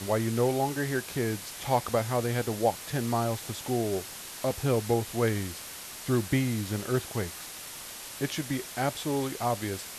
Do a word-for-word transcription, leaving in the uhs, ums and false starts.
Why you no longer hear kids talk about how they had to walk ten miles to school, uphill both ways, through bees and earthquakes. It should be absolutely obvious